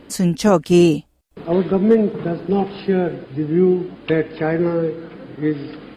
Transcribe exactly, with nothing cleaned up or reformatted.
순척이 Our government does not share the view that China is